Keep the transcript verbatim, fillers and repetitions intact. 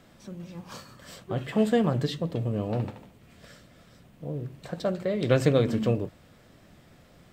좋네요. 아니 평소에 만드신 것도 보면 어, 타짜인데? 이런 생각이 들 정도.